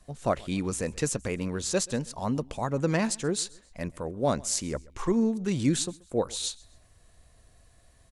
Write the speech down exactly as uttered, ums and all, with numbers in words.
thought he was anticipating resistance on the part of the masters, and for once he approved the use of force.